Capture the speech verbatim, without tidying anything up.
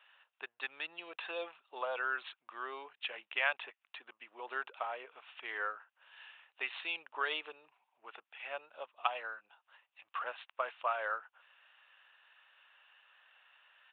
The diminutive letters grew gigantic to the bewildered eye of fear. They seemed graven with a pen of iron, impressed by fire.